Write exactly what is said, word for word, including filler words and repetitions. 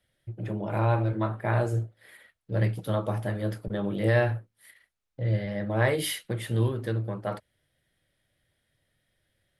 onde eu morava, era uma casa. Agora aqui estou no apartamento com a minha mulher. É, mas continuo tendo contato